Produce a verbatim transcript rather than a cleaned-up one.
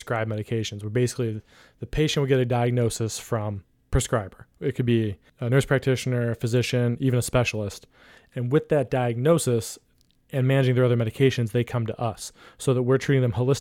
prescribed medications, where basically the patient would get a diagnosis from prescriber. It could be a nurse practitioner, a physician, even a specialist. And with that diagnosis and managing their other medications, they come to us so that we're treating them holistically